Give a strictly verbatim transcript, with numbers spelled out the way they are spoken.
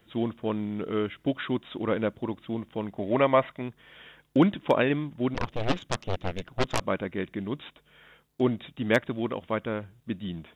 von äh, Spuckschutz oder in der Produktion von Corona-Masken. Und vor allem wurden auch die Hilfspakete, der Kurzarbeitergeld genutzt und die Märkte wurden auch weiter bedient.